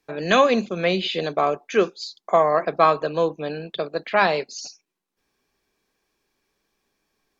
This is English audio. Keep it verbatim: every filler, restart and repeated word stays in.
have no information about troops or about the movement of the tribes.